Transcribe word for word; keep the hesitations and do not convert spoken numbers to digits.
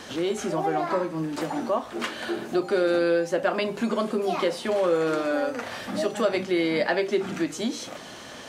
S'ils en veulent encore, ils vont nous le dire encore. Donc euh, ça permet une plus grande communication, euh, surtout avec les, avec les plus petits.